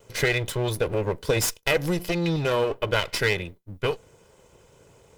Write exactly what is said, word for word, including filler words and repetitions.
trading tools that will replace everything you know about trading. Built